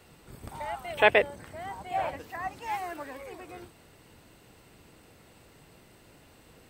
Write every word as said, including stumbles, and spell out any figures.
Trap it. Trap it. Let's try it again. We're going to see if we can...